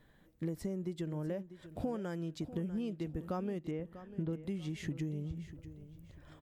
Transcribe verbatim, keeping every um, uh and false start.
Lesen di jonole, Kona ni chit no ni de be kamete, do di ji shujuin.